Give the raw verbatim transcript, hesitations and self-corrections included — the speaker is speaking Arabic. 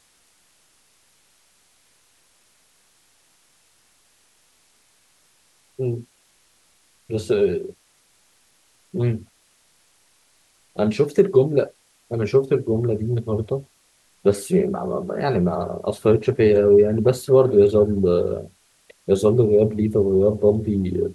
مم. بس مم. انا شفت الجمله انا شفت الجمله دي النهارده. بس يعني ما ما- يعني ما اثرتش فيا قوي يعني، بس برضه يظل يظل غياب ليفا وغياب بالدي